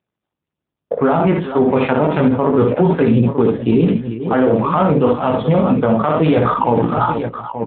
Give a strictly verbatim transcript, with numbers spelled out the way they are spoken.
Kulawiec był posiadaczem torby pustej i płytkiej, ale upchany dostatnio i pękaty jak kolka.